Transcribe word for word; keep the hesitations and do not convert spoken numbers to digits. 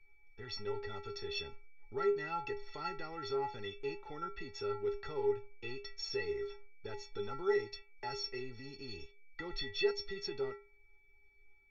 There's no competition. Right now, get five dollars off any eight-corner pizza with code eight save. That's the number eight, S A V E. Go to jets pizza dot com.